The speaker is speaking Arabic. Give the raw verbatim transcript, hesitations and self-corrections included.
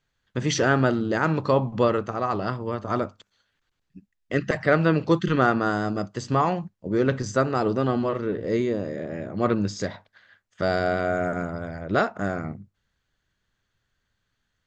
مفيش امل يا عم، كبر، تعالى على قهوه، تعالى. انت الكلام ده من كتر ما ما ما بتسمعه، وبيقول لك استنى على ودان امر ايه، امر من السحر. فلا.